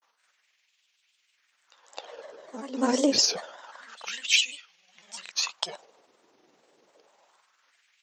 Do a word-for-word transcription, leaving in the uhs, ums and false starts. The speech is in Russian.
алиса включи мультики